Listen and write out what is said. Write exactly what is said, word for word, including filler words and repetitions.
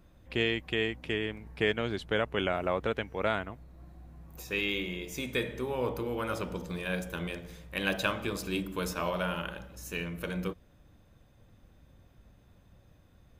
qué, qué, qué, qué nos espera pues la, la otra temporada, ¿no? Sí, sí, te, tuvo, tuvo buenas oportunidades también. En la Champions League, pues ahora se enfrentó